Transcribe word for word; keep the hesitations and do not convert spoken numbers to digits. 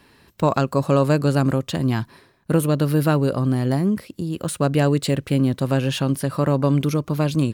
Po alkoholowego zamroczenia rozładowywały one lęk i osłabiały cierpienie towarzyszące chorobom dużo poważniejszym.